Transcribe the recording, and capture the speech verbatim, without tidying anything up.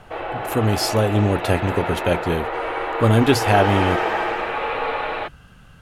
from a slightly more technical perspective, when I'm just having